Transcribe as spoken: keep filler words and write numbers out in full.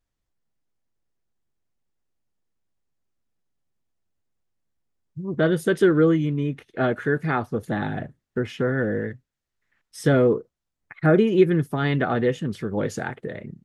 Oh, that is such a really unique uh, career path with that, for sure. So, how do you even find auditions for voice acting?